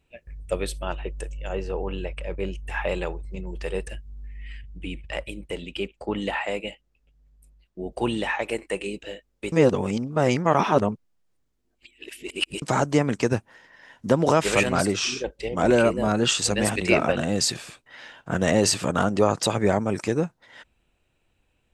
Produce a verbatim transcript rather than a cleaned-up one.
طب اسمع الحتة دي، عايز اقول لك قابلت حالة واتنين وتلاتة. بيبقى انت اللي جايب كل حاجة، وكل حاجة انت جايبها بيدعوين ما هي مرحبا. بتلف. ينفع حد يعمل كده؟ ده يا باشا، مغفل، ناس كتيرة معلش. بتعمل معل- كده معلش وناس سامحني، لا بتقبل. انا اسف. انا اسف، انا عندي واحد صاحبي عمل كده.